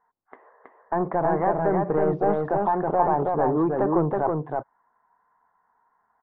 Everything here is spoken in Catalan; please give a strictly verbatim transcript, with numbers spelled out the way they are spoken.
Encarregat d'empreses que fan treballs de lluita contra